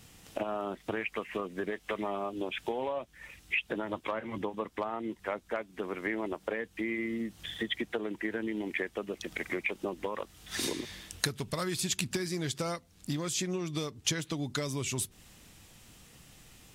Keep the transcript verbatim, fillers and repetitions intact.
среща с директор на, на школа и ще направим добър план как, как да вървим напред и всички талентирани момчета да се приключат на отбора. Сигурно. Като прави всички тези неща, имаш ли нужда, често го казваш,